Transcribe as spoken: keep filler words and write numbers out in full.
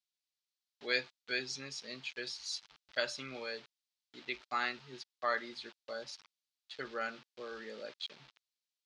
With business interests pressing Wood, he declined his party's request to run for re-election.